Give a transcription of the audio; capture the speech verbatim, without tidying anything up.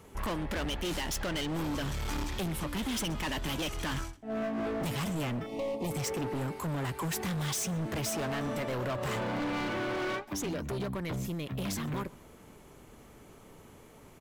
Comprometidas con el mundo, enfocadas en cada trayecto. The Guardian le describió como la costa más impresionante de Europa. Si lo tuyo con el cine es amor